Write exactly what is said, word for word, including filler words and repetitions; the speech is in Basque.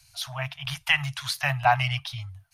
zuek egiten dituzten lanenekin.